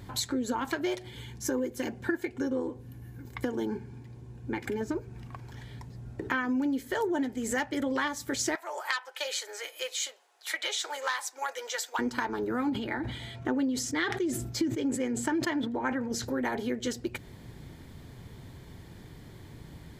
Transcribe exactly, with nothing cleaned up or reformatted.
screws off of it, so it's a perfect little filling mechanism. Um, when you fill one of these up, it'll last for several applications. It, it should traditionally last more than just one time on your own hair. Now when you snap these two things in, sometimes water will squirt out here just because